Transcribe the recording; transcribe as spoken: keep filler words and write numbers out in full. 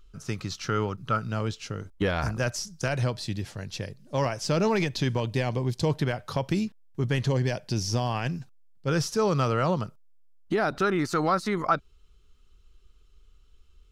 think is true or don't know is true. Yeah. And that's that helps you differentiate. All right. So I don't want to get too bogged down, but we've talked about copy. We've been talking about design, but there's still another element. Yeah, totally. So once you've